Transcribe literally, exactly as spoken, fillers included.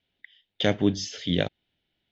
Capodistria